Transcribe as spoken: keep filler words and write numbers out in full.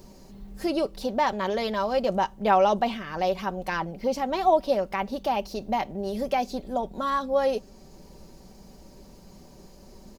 คือหยุดคิดแบบนั้นเลยนะเว้ยเดี๋ยวแบบเดี๋ยวเราไปหาอะไรทำกันคือฉันไม่โอเคกับการที่แกคิดแบบนี้คือแกคิดลบมากเว้ย